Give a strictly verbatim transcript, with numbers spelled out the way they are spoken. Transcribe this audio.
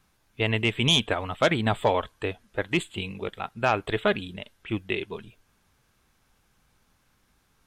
Viene definita una farina forte per distinguerla da altre farine più deboli.